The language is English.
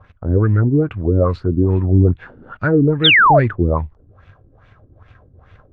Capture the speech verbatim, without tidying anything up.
I remember it well, said the old woman. I remember it quite well.